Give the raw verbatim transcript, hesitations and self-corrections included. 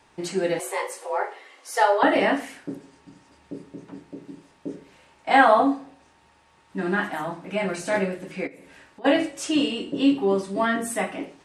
intuitive sense for. So what if L, no not L, again we're starting with the period. What if T equals one second?